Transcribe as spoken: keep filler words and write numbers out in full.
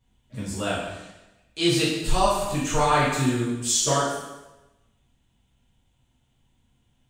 left. Is it tough to try to start